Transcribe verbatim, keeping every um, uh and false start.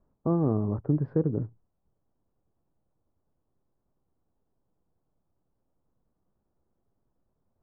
Ah, bastante cerca.